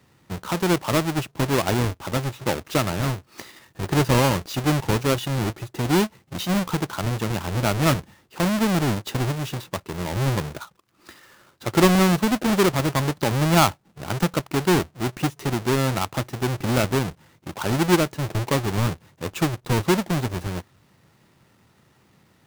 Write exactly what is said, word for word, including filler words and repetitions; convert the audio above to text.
카드를 받아주고 싶어도 아예 받아줄 수가 없잖아요. 그래서 지금 거주하시는 오피스텔이 신용카드 가맹점이 아니라면 현금으로 이체를 해주실 수밖에 없는 겁니다. 자, 그러면 소득공제를 받을 방법도 없느냐? 안타깝게도 오피스텔이든 아파트든 빌라든 관리비 같은 공과금은 애초부터 소득공제 대상이